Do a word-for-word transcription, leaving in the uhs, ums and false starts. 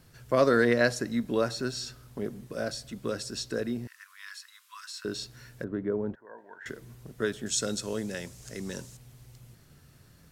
Father, I ask that you bless us. We ask that you bless this study, and we ask that you bless us as we go into our worship. We praise in your Son's holy name. Amen.